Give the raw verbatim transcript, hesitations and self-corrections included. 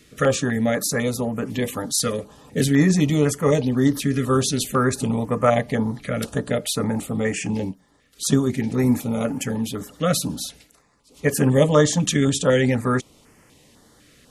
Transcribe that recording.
The pressure, you might say, is a little bit different. So as we usually do, let's go ahead and read through the verses first, and we'll go back and kind of pick up some information and see what we can glean from that in terms of lessons. It's in Revelation two, starting in verse